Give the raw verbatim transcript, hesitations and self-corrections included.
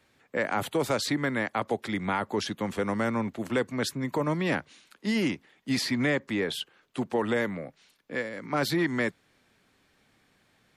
Ε, αυτό θα σήμαινε αποκλιμάκωση των φαινομένων που βλέπουμε στην οικονομία, ή οι συνέπειες του πολέμου ε, μαζί με